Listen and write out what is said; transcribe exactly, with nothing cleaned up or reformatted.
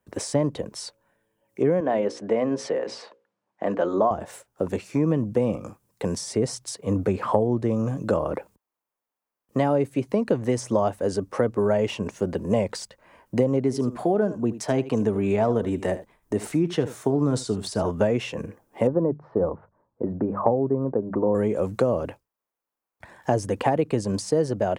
the sentence, Irenaeus then says, "And the life of a human being consists in beholding God." Now, if you think of this life as a preparation for the next, then it is important we take in the reality that the future fullness of salvation, heaven itself, is beholding the glory of God. As the Catechism says about